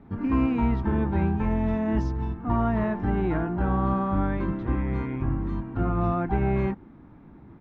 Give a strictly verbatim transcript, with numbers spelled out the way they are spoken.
He's moving, yes, I have the anointing. God is